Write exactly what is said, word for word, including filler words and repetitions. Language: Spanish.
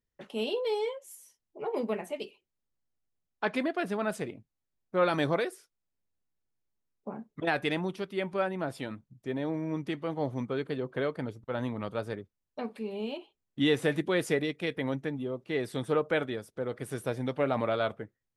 Arcane es una muy buena serie. Aquí me parece buena serie, pero la mejor es, ¿Cuál? mira, tiene mucho tiempo de animación, tiene un, un tiempo en conjunto yo que yo creo que no supera ninguna otra serie. Ok. Y es el tipo de serie que tengo entendido que son solo pérdidas, pero que se está haciendo por el amor al arte.